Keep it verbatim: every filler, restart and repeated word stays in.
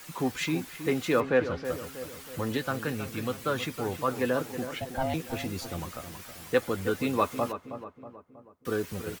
खुबशी तेंची अफेर्स आसतात म्हणजे तांकां नितिमत्ता अशी पळोवपाक गेल्यार खुबशी अशी दिसता म्हाका त्या पद्दतीन वागपाक प्रयत्न करता